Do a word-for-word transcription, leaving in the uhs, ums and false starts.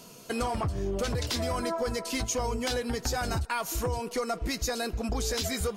noma. Twende kilioni kwenye kichwa unywele nimechana afro. Nkiona picha na nikumbusha nzizo